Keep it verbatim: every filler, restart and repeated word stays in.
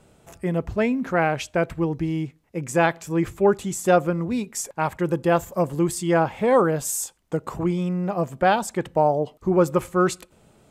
in a plane crash that will be exactly forty-seven weeks after the death of Lucia Harris, the queen of basketball, who was the first